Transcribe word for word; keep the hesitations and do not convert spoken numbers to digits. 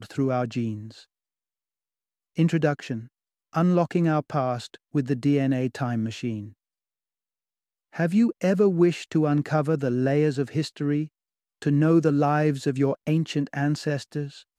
through our genes. Introduction: Unlocking Our Past with the D N A Time Machine. Have you ever wished to uncover the layers of history, to know the lives of your ancient ancestors,